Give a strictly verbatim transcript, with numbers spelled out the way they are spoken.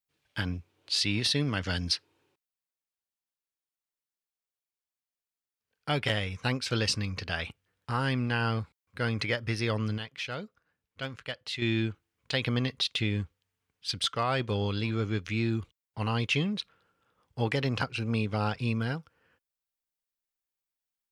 And see you soon, my friends. Okay, thanks for listening today. I'm now going to get busy on the next show. Don't forget to take a minute to subscribe or leave a review on iTunes, or get in touch with me via email